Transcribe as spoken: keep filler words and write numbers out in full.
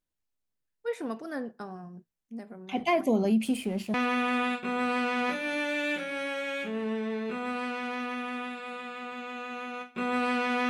为什么不能？嗯，never 还 mind。带走了一批学生。